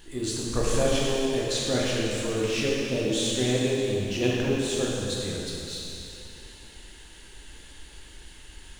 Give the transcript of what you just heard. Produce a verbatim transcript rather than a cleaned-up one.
is the professional expression for a ship that is stranded in gentle circumstances.